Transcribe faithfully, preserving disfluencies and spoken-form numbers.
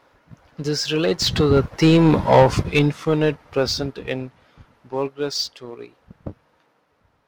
This relates to the theme of infinite present in Borges' story.